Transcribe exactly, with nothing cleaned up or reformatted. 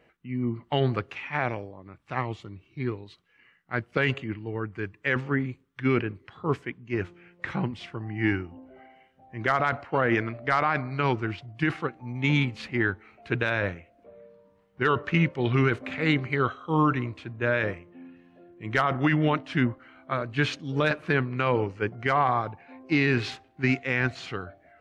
You own the cattle on a thousand hills. I thank you, Lord, that every good and perfect gift comes from you. And God, I pray, and God, I know there's different needs here today. There are people who have came here hurting today. And God, we want to uh, just let them know that God is the answer.